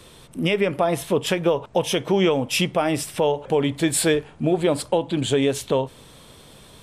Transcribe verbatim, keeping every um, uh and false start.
Nie wiem Państwo, czego oczekują ci Państwo politycy, mówiąc o tym, że jest to